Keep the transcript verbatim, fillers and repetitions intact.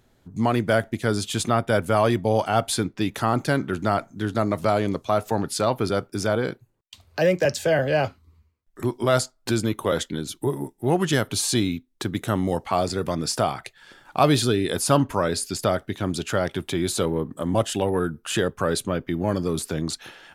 money back because it's just not that valuable absent the content. There's not there's not enough value in the platform itself. Is that is that it? I think that's fair. Yeah. Last Disney question is, what would you have to see to become more positive on the stock? Obviously, at some price, the stock becomes attractive to you. So a, a much lower share price might be one of those things.